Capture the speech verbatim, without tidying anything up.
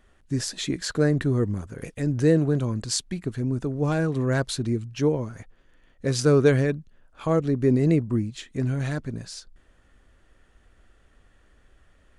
This she exclaimed to her mother, and then went on to speak of him with a wild rhapsody of joy, as though there had hardly been any breach in her happiness.